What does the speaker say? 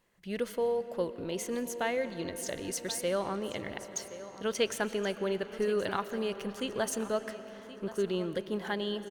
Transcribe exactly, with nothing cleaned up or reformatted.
beautiful, quote, Mason-inspired unit studies for sale on the internet. It'll take something like Winnie the Pooh and offer me a complete lesson book, including licking honey,